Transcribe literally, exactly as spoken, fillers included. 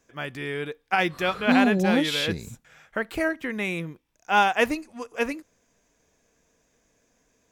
my dude. I don't know Who how to tell you this. She? Her character name, uh, I think, I think